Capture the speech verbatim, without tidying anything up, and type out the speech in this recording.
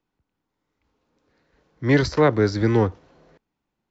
мир слабое звено